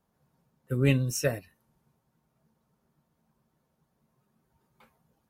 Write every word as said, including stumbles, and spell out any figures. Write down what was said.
The wind said.